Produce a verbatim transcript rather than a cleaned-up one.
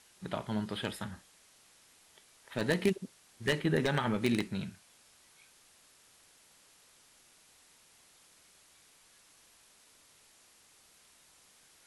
بتاع تمنتاشر سنة. فده كده ده كده جمع ما بين الاتنين.